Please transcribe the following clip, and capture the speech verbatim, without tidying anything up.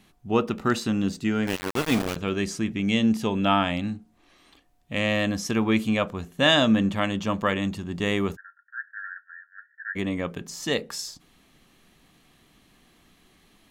what the person is doing that you're living with. Are they sleeping in till nine? And instead of waking up with them and trying to jump right into the day with getting up at six.